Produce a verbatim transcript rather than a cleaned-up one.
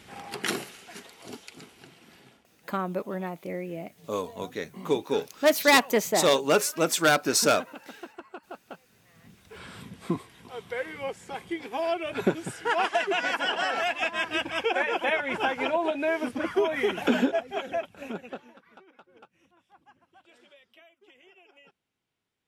But we're not there yet. Oh, okay. Cool, cool. Let's wrap this up. So let's let's wrap this up. I Barry was sucking hard on his spine. Barry's taking all the nervousness for you.